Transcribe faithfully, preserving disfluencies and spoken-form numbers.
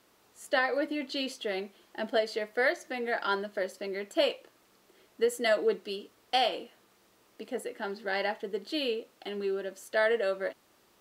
Start with your G string and place your first finger on the first finger tape. This note would be A, because it comes right after the G, and we would have started over.